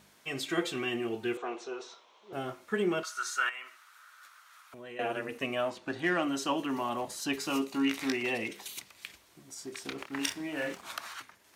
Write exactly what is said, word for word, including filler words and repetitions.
Instruction manual differences, uh, pretty much the same. Lay out everything else, but here on this older model, six oh three three eight, six oh three three eight,